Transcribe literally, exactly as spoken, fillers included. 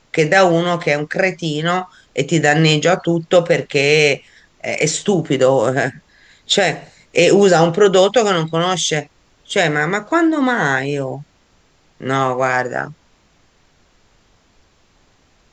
che da uno che è un cretino e ti danneggia tutto perché è, è stupido, eh. Cioè, e usa un prodotto che non conosce. Cioè, ma, ma quando mai io? No, guarda.